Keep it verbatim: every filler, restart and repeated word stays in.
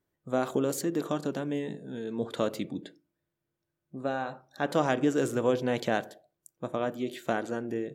و خلاصه دکارت آدم محتاطی بود و حتی هرگز ازدواج نکرد و فقط یک فرزند